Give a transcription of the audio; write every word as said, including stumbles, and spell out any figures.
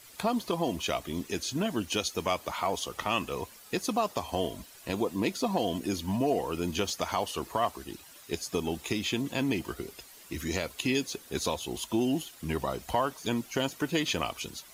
Comes to home shopping, it's never just about the house or condo. It's about the home. And what makes a home is more than just the house or property. It's the location and neighborhood. If you have kids, it's also schools, nearby parks, and transportation options.